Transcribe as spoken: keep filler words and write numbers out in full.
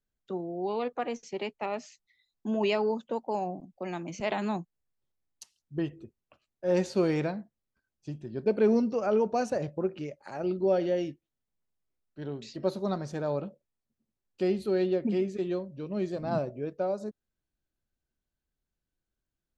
Tú al parecer estás muy a gusto con, con la mesera, ¿no? ¿Viste? Eso era. Si te, yo te pregunto, algo pasa, es porque algo hay ahí. Pero, ¿qué pasó con la mesera ahora? ¿Qué hizo ella? ¿Qué hice yo? Yo no hice nada. Yo estaba